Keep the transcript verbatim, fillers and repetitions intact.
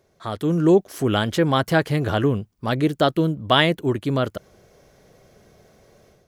हातूंत लोक फुलांचें माथ्याक हें घालून, मागीर तातूंत बायंत उडकी मारता.